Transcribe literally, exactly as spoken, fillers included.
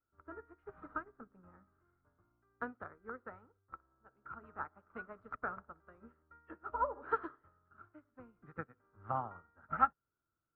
Send a picture if you find something there. I'm sorry, you were saying? Let me call you back. I think I just found something. Oh! This vase. This is vase.